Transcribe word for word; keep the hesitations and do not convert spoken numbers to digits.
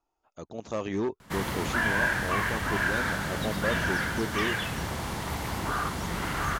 A contrario, d'autres Chinois n'ont aucun problème à combattre du côté